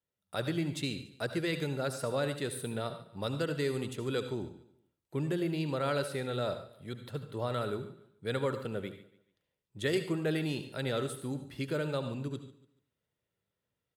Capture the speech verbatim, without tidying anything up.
అదిలించి అతివేగంగా సవారి చేస్తున్న మందరదేవుని చెవులకు కుండలినీ మరాళసేనల యుద్ధధ్వానాలు వినబడుతున్నవి. జై కుండలిని అని అరుస్తూ భీకరంగా ముందుకు